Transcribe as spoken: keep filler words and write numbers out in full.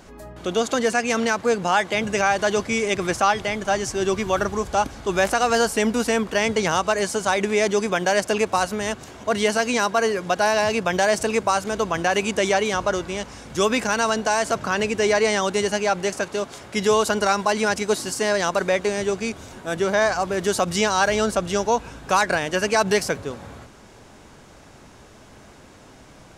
तो दोस्तों जैसा कि हमने आपको एक बाहर टेंट दिखाया था जो कि एक विशाल टेंट था जिस जो कि वाटरप्रूफ था, तो वैसा का वैसा सेम टू सेम टेंट यहाँ पर इस साइड भी है जो कि भंडारा स्थल के पास में है। और जैसा कि यहाँ पर बताया गया कि भंडारा स्थल के पास में तो भंडारे की तैयारी यहाँ पर होती है, जो भी खाना बनता है सब खाने की तैयारियाँ यहाँ होती हैं। जैसा कि आप देख सकते हो कि जो संत रामपाल जी आज के कुछ शिष्य हैं यहाँ पर बैठे हुए हैं जो कि जो है अब जो सब्जियाँ आ रही हैं उन सब्जियों को काट रहे हैं, जैसा कि आप देख सकते हो।